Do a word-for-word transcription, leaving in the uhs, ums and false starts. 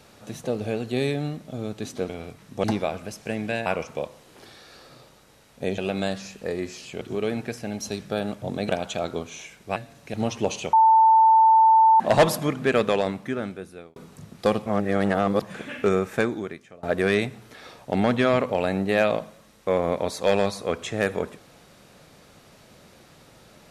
Tisztelt Hölgyeim, tisztelt Hívás Veszprémbe, városba. És kellemes és uraim, köszönöm szépen a megrátságos vágyat. Most lassan. A Habsburg Birodalom különböző tartományának főúri családjai, a magyar, a lengyel, az olasz, a cseh vagy